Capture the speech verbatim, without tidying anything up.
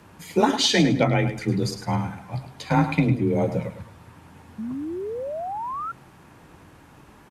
flashing dive through the sky, attacking the other.